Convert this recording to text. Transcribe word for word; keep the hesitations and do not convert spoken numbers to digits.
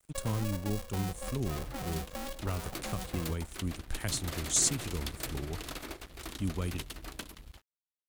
Every time you walked on the floor, or rather cut your way through the passengers seated on the floor, you waited